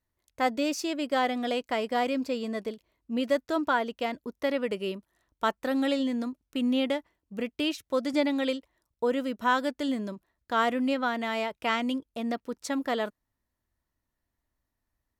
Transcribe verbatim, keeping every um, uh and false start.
തദ്ദേശീയ വികാരങ്ങളെ കൈകാര്യം ചെയ്യുന്നതിൽ മിതത്വം പാലിക്കാൻ ഉത്തരവിടുകയും പത്രങ്ങളിൽ നിന്നും പിന്നീട് ബ്രിട്ടീഷ് പൊതുജനങ്ങളിൽ ഒരു വിഭാഗത്തിൽ നിന്നും കാരുണ്യവാനായ കാനിങ് എന്ന പുച്ഛം കലർന്ന